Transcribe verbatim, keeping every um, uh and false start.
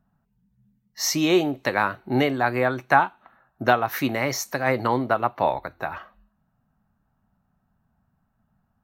Si entra nella realtà dalla finestra e non dalla porta.